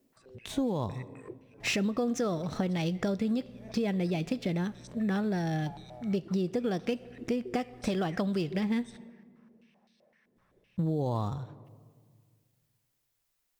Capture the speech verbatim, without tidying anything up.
做 什麼工作? Hồi nãy câu thứ nhất Duy Anh đã giải thích rồi đó. Đó là việc gì, tức là cái, cái các thể loại công việc đó ha. 我